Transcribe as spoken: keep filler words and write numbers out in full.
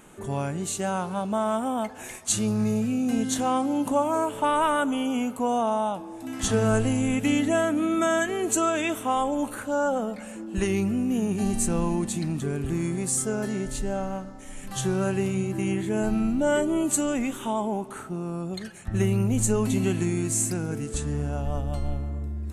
快下马，请你尝块哈密瓜，这里的人们最好客，领你走进这绿色的家。这里的人们最好客，领你走进这绿色的家。